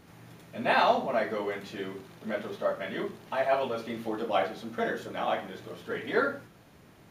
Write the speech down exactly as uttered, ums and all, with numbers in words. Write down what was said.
And now, when I go into the Mentor Start menu, I have a listing for devices and printers. So now I can just go straight here,